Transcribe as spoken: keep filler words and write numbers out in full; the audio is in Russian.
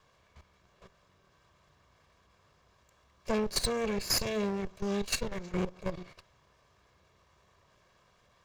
танцуй россия не плачь европа